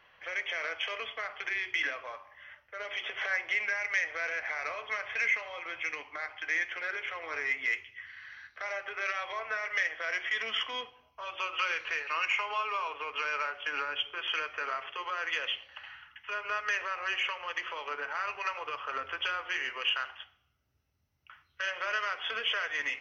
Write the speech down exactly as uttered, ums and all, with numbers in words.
اداره کرج چالوس محدوده بیلقان ترافیک سنگین در محور هراز مسیر شمال به جنوب محدوده تونل شماره یک تردد روان در محور فیروزکوه آزادراه تهران شمال و آزادراه قزوین رشت به صورت رفت و برگشت ضمن محورهای شمالی فاقد هر گونه مداخلات جوی می باشند. محور مسعود شریعی